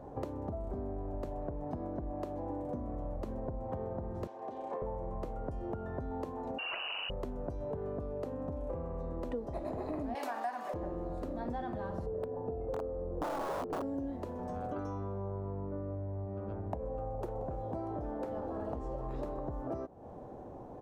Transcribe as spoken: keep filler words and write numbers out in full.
మందారం లాస్ట్